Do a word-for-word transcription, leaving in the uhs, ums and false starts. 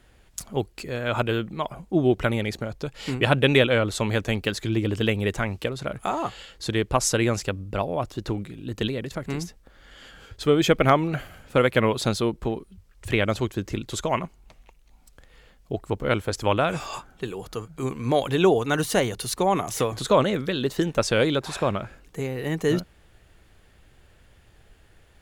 Och eh, hade ja, O O-planeringsmöte. Mm. Vi hade en del öl som helt enkelt skulle ligga lite längre i tankar och sådär. Ah. Så det passade ganska bra att vi tog lite ledigt faktiskt. Mm. Så var vi i Köpenhamn förra veckan och sen så på fredagen så åkte vi till Toscana. Och var på ölfestival där. Oh, det låter, det låter, när du säger Toscana så... Toscana är väldigt fint, alltså jag gillar Toscana. Det är inte ut...